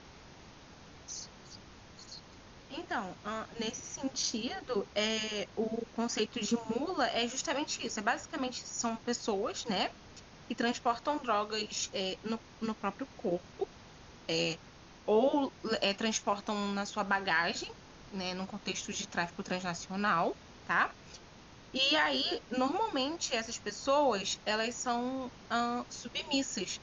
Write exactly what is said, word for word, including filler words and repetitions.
Então, ah, nesse sentido, é, o conceito de mula é justamente isso. É basicamente são pessoas, né, que transportam drogas é, no, no próprio corpo, é, ou é, transportam na sua bagagem, né, num contexto de tráfico transnacional, tá? E aí, normalmente, essas pessoas, elas são ah, submissas